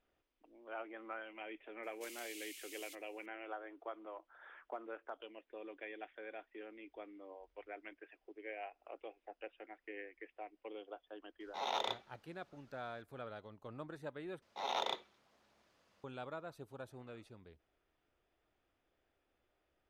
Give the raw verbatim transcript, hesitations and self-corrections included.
alguien me, me ha dicho enhorabuena y le he dicho que la enhorabuena me la den cuando cuando destapemos todo lo que hay en la federación y cuando pues realmente se juzgue a, a todas esas personas que, que están por desgracia ahí metidas. ¿A quién apunta el Fuenlabrada? ¿Con, con nombres y apellidos? Fuenlabrada se fuera a Segunda División B.